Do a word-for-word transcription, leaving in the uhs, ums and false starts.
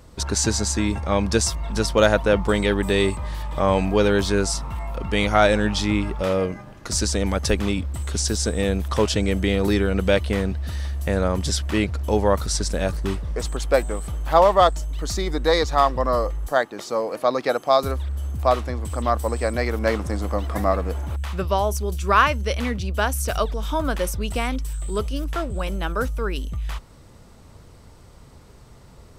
It's consistency, um, just just what I have to bring every day, um, whether it's just being high energy, uh, consistent in my technique, consistent in coaching and being a leader in the back end, and um, just being overall consistent athlete. It's perspective. However I perceive the day is how I'm going to practice. So if I look at it positive, positive things will come out. If I look at it negative, negative things will come out of it. The Vols will drive the Energy Bus to Oklahoma this weekend, looking for win number three.